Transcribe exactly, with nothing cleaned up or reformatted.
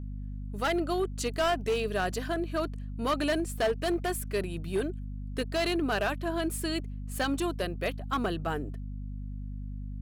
وۄں گوٚو چِکا دیو راجاہن ہیوٚت مۄغلن سلطنتس قریب یُن تہٕ کٔرٕن مراٹھاہن سۭتۍ سمجھوتن پٮ۪ٹھ عمل بنٛد۔